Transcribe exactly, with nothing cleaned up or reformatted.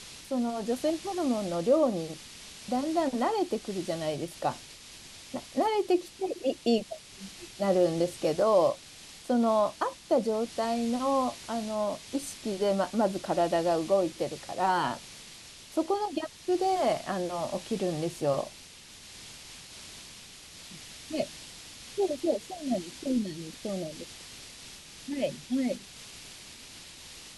その女性ホルモンの量にだんだん慣れてくるじゃないですか。な慣れてきていいい感じになるんですけど、そのあった状態の、あの意識でま、まず体が動いてるから、そこのギャップであの起きるんですよ。で、そうそう、そうなんです、そうなんです、そうなんです。はい、はい。